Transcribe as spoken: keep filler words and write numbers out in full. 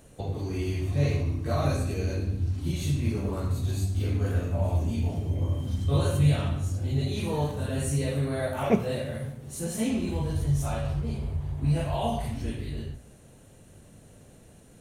Believe, hey, God is good. He should be the one to just get rid of all the evil in the world. But let's be honest. I mean, the evil that I see everywhere out there, it's the same evil that's inside of me. We have all contributed